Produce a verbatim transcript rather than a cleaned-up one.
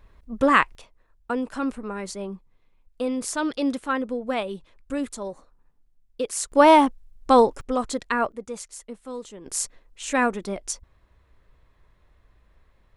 Black, uncompromising, in some indefinable way, brutal. Its square bulk blotted out the disk's effulgence, shrouded it.